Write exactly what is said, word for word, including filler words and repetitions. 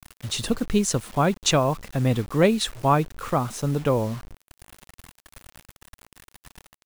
and she took a piece of white chalk and made a great white cross on the door.